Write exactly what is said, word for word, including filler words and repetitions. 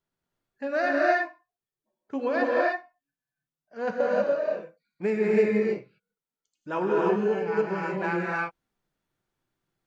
ใช่ไหมถูกไหมเออนี่เราเรื่องงานงาน